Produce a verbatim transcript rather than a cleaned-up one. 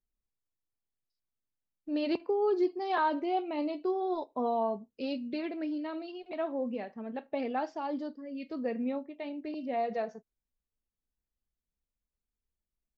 मेरे को जितना याद है मैंने तो अ, एक डेढ़ महीना में ही मेरा हो गया था। मतलब पहला साल जो था ये तो गर्मियों के टाइम पे ही जाया जा सकता।